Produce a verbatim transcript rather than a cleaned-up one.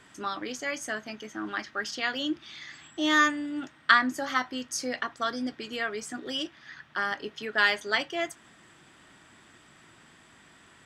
small research, so thank you so much for sharing. And I'm so happy to uploading the video recently. Uh, if you guys like it,